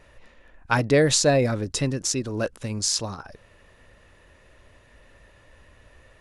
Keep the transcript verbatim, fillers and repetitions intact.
I dare say I've a tendency to let things slide.